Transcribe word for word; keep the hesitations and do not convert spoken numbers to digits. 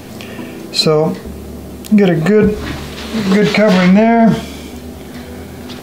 So get a good good covering there.